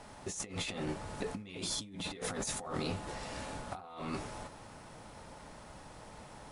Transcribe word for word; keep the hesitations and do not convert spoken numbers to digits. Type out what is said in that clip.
distinction that made a huge difference for me. Um,